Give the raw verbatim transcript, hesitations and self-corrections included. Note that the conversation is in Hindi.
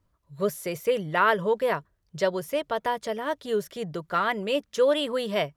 गुस्से से लाल हो गया जब उसे पता चला कि उसकी दुकान में चोरी हुई है।